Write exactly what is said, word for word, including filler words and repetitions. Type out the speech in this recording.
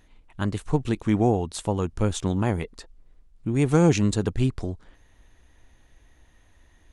and if public rewards followed personal merit, the aversion to the people